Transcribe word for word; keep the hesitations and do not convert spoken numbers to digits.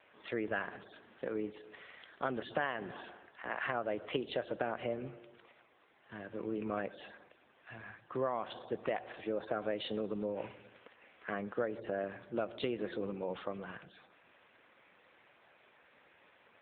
through that. So we understand how they teach us about him, uh, that we might uh, grasp the depth of your salvation all the more, and greater love Jesus all the more from that.